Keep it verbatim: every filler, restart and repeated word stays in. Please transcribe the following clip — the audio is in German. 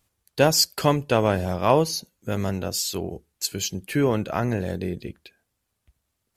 Das kommt dabei heraus, wenn man das so zwischen Tür und Angel erledigt.